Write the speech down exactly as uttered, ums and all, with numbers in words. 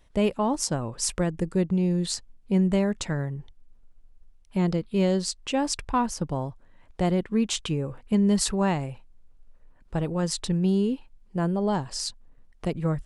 they also spread the good news in their turn. And it is just possible that it reached you in this way, but it was to me, nonetheless, that your